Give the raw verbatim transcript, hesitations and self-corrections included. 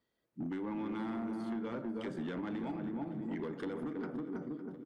Vivo en una ciudad que se llama Limón, igual que la fruta.